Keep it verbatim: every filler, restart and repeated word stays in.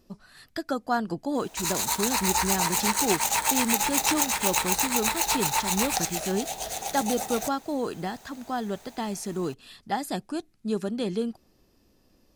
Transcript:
Các cơ quan của Quốc hội chủ động phối hợp nhịp nhàng với Chính phủ vì mục tiêu chung phù hợp với xu hướng phát triển trong nước và thế giới. Đặc biệt vừa qua Quốc hội đã thông qua luật đất đai sửa đổi, đã giải quyết nhiều vấn đề liên